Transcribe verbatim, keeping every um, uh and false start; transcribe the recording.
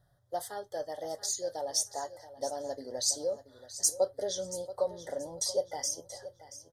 La falta de reacció de l'Estat davant la violació es pot presumir com renúncia tàcita.